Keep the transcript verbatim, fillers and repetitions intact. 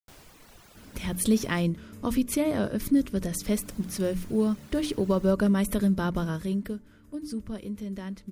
Herzlich ein. Offiziell eröffnet wird das Fest um zwölf Uhr durch Oberbürgermeisterin Barbara Rinke und Superintendant